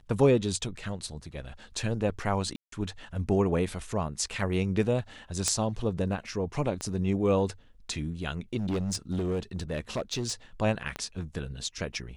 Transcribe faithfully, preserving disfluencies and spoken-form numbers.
The voyagers took counsel together, turned their prows eastward, and bore away for France, carrying thither, as a sample of the natural products of the New World, two young Indians lured into their clutches by an act of villainous treachery.